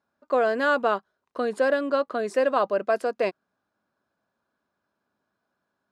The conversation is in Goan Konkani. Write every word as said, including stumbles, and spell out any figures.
कळना आबा, खंयचो रंग खंयसर वापरपाचो तें.